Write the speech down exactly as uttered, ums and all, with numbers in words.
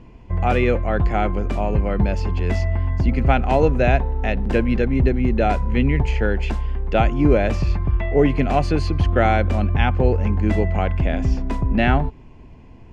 audio archive with all of our messages. So you can find all of that at w w w dot vineyard church dot u s, or you can also subscribe on Apple and Google Podcasts. Now,